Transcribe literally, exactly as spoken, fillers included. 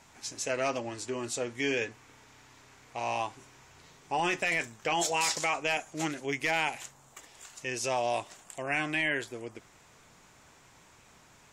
since that other one's doing so good. Uh, only thing I don't like about that one that we got is uh, around there is the with the